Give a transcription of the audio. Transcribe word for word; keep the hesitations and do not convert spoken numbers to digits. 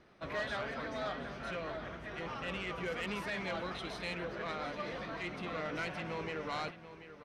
Okay, now we go up. So, if any, if you have anything that works with standard uh, eighteen or nineteen millimeter rod.